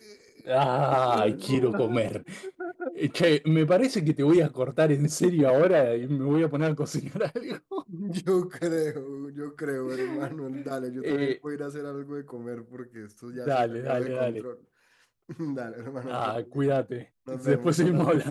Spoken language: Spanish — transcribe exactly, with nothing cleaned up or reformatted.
Ay, quiero comer. Eh, Che, me parece que te voy a cortar en serio ahora y me voy a poner a cocinar algo. Yo creo, yo creo, hermano. Dale, yo también Eh, voy a ir a hacer algo de comer porque esto ya se dale, salió de dale, dale. control. Dale, hermano, todo Ah, bien. cuídate. Nos Después vemos, seguimos hablando. hablando.